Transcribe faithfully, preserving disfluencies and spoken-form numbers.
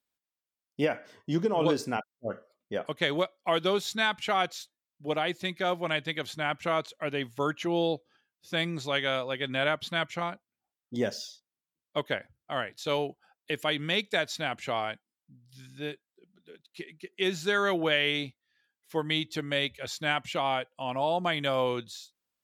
Yeah, you can always what, snapshot. Yeah. Okay. What are those snapshots? What I think of when I think of snapshots, are they virtual things like a like a NetApp snapshot? Yes. Okay. All right. So if I make that snapshot, the, is there a way for me to make a snapshot on all my nodes